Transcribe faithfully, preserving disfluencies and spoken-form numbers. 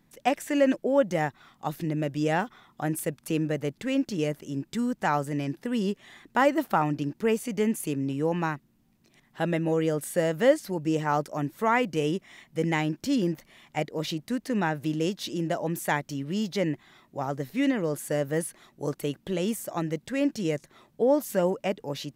Excellent Order of Namibia on September the twentieth in two thousand three by the founding president Sam Nujoma. Her memorial service will be held on Friday the nineteenth at Oshitutuma village in the Omsati region, while the funeral service will take place on the twentieth also at Oshitutuma.